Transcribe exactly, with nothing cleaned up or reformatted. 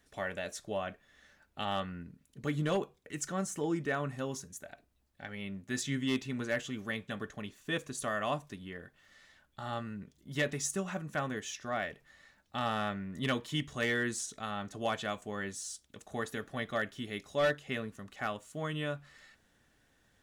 part of that squad. Um, but, you know, it's gone slowly downhill since that. I mean, this U V A team was actually ranked number twenty-fifth to start off the year. Um, yet they still haven't found their stride. Um, you know, key players um, to watch out for is, of course, their point guard, Kihei Clark, hailing from California.